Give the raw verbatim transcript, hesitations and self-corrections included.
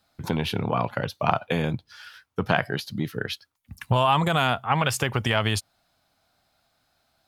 finish in a wild card spot and the Packers to be first. Well, I'm gonna I'm gonna stick with the obvious